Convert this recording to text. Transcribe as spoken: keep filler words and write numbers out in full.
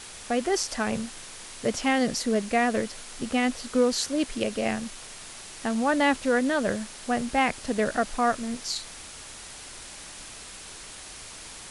By this time, the tenants who had gathered began to grow sleepy again, and one after another went back to their apartments.